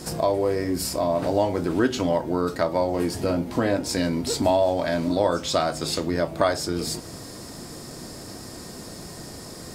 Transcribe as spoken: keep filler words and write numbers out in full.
Always, um, along with the original artwork, I've always done prints in small and large sizes, so we have prices